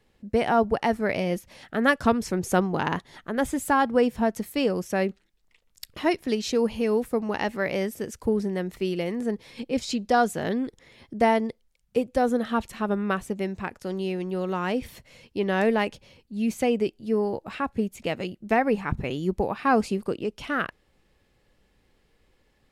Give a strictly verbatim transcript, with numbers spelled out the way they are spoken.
bitter, whatever it is. And that comes from somewhere. And that's a sad way for her to feel. So hopefully she'll heal from whatever it is that's causing them feelings. And if she doesn't, then it doesn't have to have a massive impact on you and your life. You know, like you say that you're happy together, very happy. You bought a house, you've got your cat.